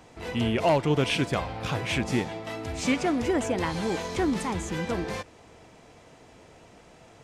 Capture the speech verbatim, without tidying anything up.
以澳洲的视角看世界，时政热线栏目正在行动。